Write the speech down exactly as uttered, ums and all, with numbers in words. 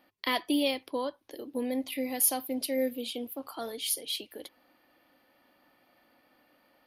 At the airport, the woman threw herself into revision for college so she could